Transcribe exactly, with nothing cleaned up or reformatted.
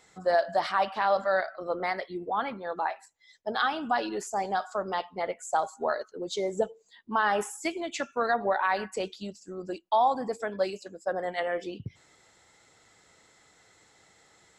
the, the high caliber of a man that you want in your life, then I invite you to sign up for Magnetic Self-Worth, which is my signature program where I take you through the, all the different layers of the feminine energy